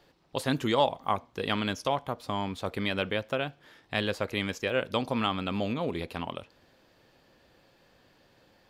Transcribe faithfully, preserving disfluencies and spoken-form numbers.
Och sen tror jag att ja, men en startup som söker medarbetare eller söker investerare, de kommer att använda många olika kanaler.